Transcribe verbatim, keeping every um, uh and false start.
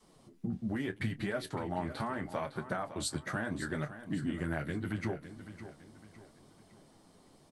we at P P S for a long time thought that that was the trend. You're gonna you're gonna have individual